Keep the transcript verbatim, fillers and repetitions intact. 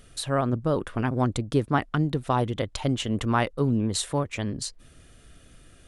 her on the boat when I want to give my undivided attention to my own misfortunes.